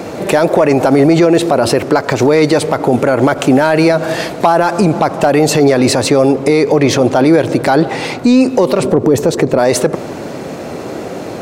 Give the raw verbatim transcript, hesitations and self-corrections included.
Quedan cuarenta mil millones para hacer placas huellas, para comprar maquinaria, para impactar en señalización eh, horizontal y vertical y otras propuestas que trae este